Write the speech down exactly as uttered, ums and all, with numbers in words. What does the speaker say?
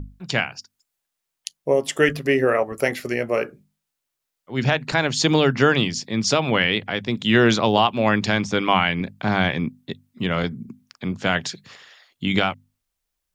podcast. Well, it's great to be here, Albert. Thanks for the invite. We've had kind of similar journeys in some way. I think yours a lot more intense than mine. Uh, and, you know, in fact, you got